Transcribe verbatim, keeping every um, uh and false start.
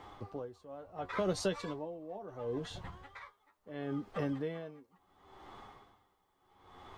the place. So I, I cut a section of old water hose, and and then